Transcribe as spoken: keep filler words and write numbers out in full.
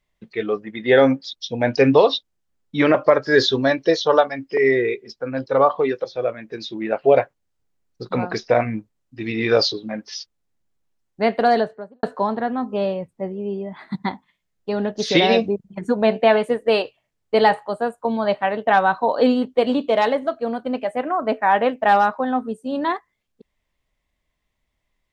que los dividieron su mente en dos y una parte de su mente solamente está en el trabajo y otra solamente en su vida afuera. Entonces como wow. que están divididas sus mentes. Dentro de los pros y los contras, ¿no? Que esté dividida. Que uno quisiera sí. vivir en su mente a veces de, de las cosas como dejar el trabajo. Y literal es lo que uno tiene que hacer, ¿no? Dejar el trabajo en la oficina